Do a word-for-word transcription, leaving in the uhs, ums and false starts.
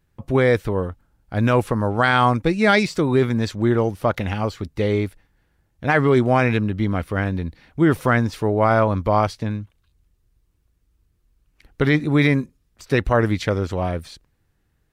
up with or I know from around. But, you know, I used to live in this weird old fucking house with Dave. And I really wanted him to be my friend. And we were friends for a while in Boston. But it, we didn't stay part of each other's lives.